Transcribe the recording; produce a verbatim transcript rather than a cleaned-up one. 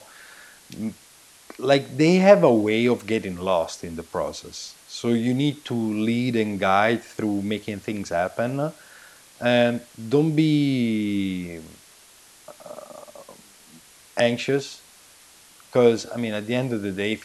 like they have a way of getting lost in the process. So you need to lead and guide through making things happen, and don't be uh, anxious, because I mean, at the end of the day,